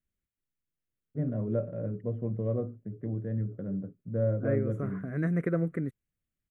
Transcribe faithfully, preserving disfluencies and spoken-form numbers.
لوجين او لا، الباسورد غلط تكتبه تاني والكلام ده ده بقى ايوه دلوقتي صح، جدا. يعني احنا كده ممكن